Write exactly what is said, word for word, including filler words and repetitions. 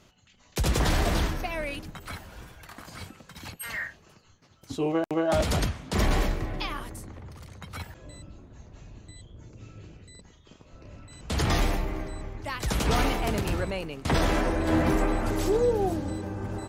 Buried. Silver over ata. Out. That's one enemy remaining. Woo.